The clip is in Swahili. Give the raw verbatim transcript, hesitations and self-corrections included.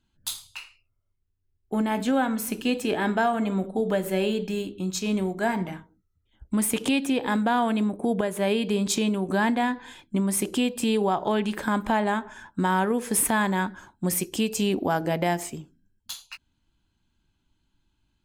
Unajua msikiti ambao ni mkubwa zaidi nchini Uganda? Msikiti ambao ni mkubwa zaidi nchini Uganda ni msikiti wa Old Kampala, maarufu sana msikiti wa Gaddafi.